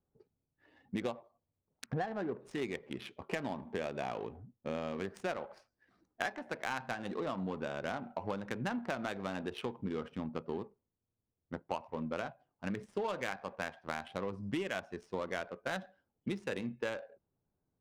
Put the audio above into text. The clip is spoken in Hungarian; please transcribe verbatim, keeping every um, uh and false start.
Míg a legnagyobb cégek is, a Canon például, vagy a Xerox, elkezdtek átállni egy olyan modellre, ahol neked nem kell megvenned egy sok milliós nyomtatót, meg patront bele, hanem egy szolgáltatást vásárolsz, bérelsz egy szolgáltatást, miszerint te